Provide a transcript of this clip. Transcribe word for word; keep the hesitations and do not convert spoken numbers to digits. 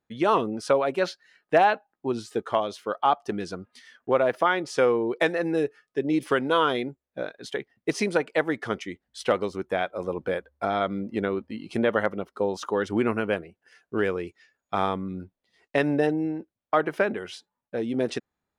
young. So I guess that was the cause for optimism. What I find so, and then the, the need for a nine, uh, straight, it seems like every country struggles with that a little bit. Um, you know, you can never have enough goal scorers. We don't have any, really. Um, and then our defenders, uh, you mentioned